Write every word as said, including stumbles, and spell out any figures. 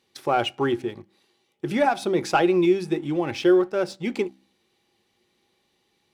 Flash briefing. If you have some exciting news that you want to share with us, you can